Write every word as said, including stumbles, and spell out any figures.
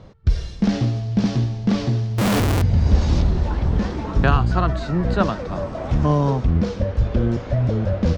야, 사람 진짜 많다. 어.